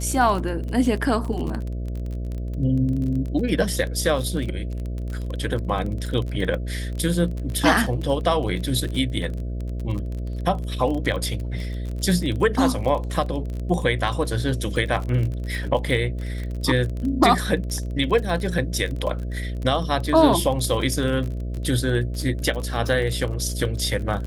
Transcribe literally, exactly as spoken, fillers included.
笑的那些客户吗？嗯，无理的想笑是有一点，我觉得蛮特别的，就是他从头到尾就是一脸，嗯，他毫无表情，就是你问他什么，哦、他都不回答，或者是只回答嗯 ，OK， 就就很，哦、你问他就很简短，然后他就是双手一直就是交叉在胸胸前嘛，